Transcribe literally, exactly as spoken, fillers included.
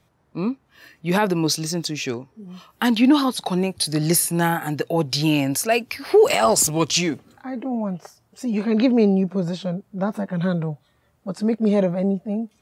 Hmm? You have the most listened to show. Mm. And you know how to connect to the listener and the audience. Like, who else but you? I don't want... See, you can give me a new position. That I can handle. But to make me head of anything,